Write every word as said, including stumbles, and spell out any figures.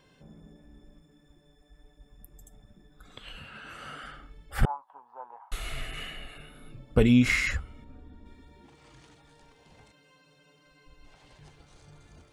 Париж.